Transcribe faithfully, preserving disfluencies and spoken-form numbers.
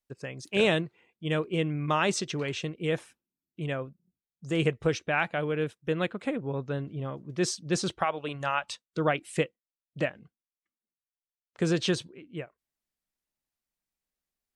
the things. Yeah. And, you know, in my situation, if, you know, they had pushed back, I would have been like, okay, well then, you know, this, this is probably not the right fit then. Cause it's just, yeah.